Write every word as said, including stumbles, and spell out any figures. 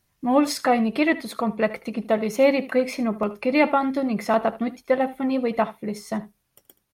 Moleskine kirjutuskomplekt digitaliseerib kõik sinu poolt kirjapandu ning saadab nutitelefoni või tahvlisse.